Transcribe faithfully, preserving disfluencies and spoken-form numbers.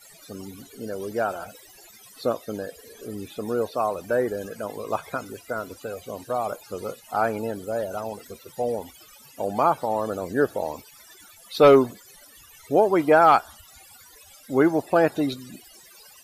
some, you know, we got a something that some real solid data, and it don't look like I'm just trying to sell some product, because I ain't into that. I want it to perform on my farm and on your farm. So what we got, we will plant these